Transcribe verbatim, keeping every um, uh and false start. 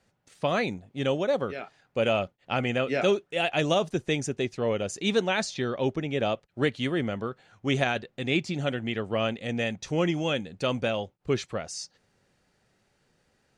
fine, you know, whatever. Yeah. But, uh, I mean, yeah. th- I love the things that they throw at us. Even last year, opening it up, Rick, you remember, we had an eighteen hundred meter run and then twenty-one dumbbell push press.